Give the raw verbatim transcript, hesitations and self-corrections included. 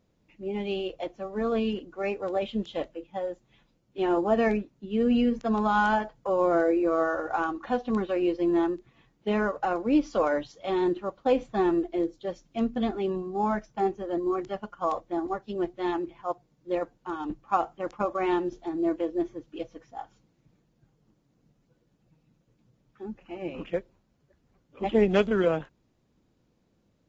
community. It's a really great relationship because, you know, whether you use them a lot or your um, customers are using them, they're a resource, and to replace them is just infinitely more expensive and more difficult than working with them to help their um, pro their programs and their businesses be a success. Okay. Okay. Okay. Another uh,